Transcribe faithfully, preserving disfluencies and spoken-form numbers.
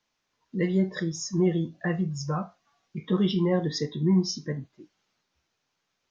L'aviatrice Meri Avidzba est originaire de cette municipalité.